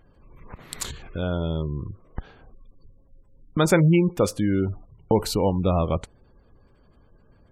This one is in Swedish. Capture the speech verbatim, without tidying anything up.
Um, men sen hintas det ju också om det här att